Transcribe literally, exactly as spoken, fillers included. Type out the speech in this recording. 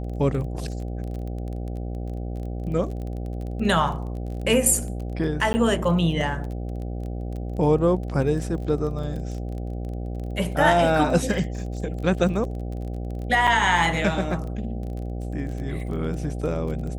Oro. ¿No? No, es ¿Qué es? Algo de comida. Oro parece, plátano es. Está, ah, es como... ¿El plátano? Claro. Sí, sí, pues sí estaba bueno.